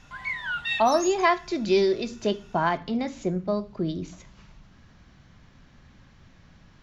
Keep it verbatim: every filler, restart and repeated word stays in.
All you have to do is take part in a simple quiz.